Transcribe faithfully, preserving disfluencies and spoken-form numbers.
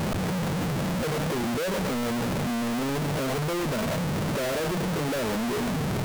sehingga mengenai berbeda cara dikendalannya